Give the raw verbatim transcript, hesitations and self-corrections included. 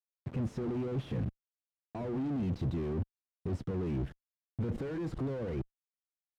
reconciliation. All we need to do is believe. The third is glory.